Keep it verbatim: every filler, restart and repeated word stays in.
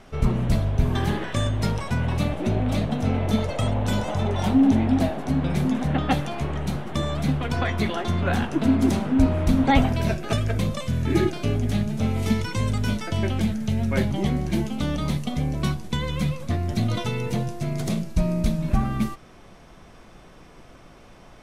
Looks like he likes that. Thanks.